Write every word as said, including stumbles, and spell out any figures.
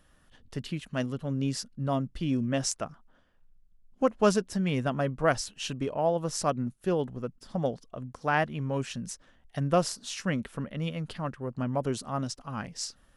to teach my little niece non piu mesta. What was it to me that my breast should be all of a sudden filled with a tumult of glad emotions, and thus shrink from any encounter with my mother's honest eyes?